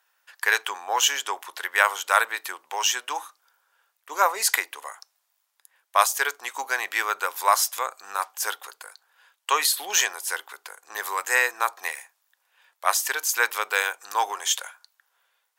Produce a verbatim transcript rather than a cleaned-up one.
където можеш да употребяваш дарбите от Божия дух, тогава искай това. Пастирът никога не бива да властва над църквата. Той служи на църквата, не владее над нея. Пастирът следва да е много неща.